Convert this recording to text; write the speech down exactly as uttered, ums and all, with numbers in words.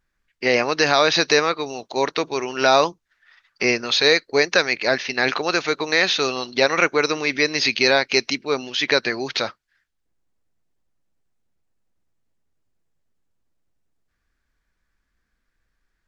Y hayamos dejado ese tema como corto por un lado. Eh, no sé, cuéntame, que al final, ¿cómo te fue con eso? No- ya no recuerdo muy bien ni siquiera qué tipo de música te gusta.